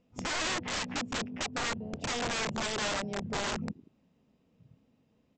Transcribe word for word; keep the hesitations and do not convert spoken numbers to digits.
So that happens like a couple of trainers later on your board.